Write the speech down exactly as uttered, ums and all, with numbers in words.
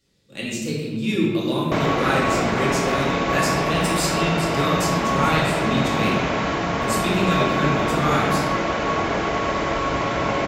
And he's taking you along for the ride as he breaks down the best defensive schemes, dunks, and drives from each game. And speaking of incredible drives,